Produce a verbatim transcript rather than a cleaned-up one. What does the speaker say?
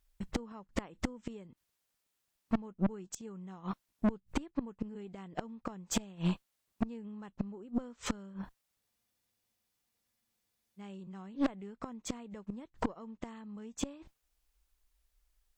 tu học tại tu viện. Một buổi chiều nọ, Bụt tiếp một người đàn ông còn trẻ, nhưng mặt mũi bơ phờ. Này nói là đứa con trai độc nhất của ông ta mới chết.